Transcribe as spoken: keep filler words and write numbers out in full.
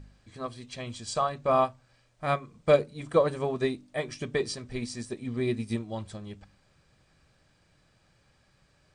You can obviously change the sidebar, um, but you've got rid of all the extra bits and pieces that you really didn't want on your page.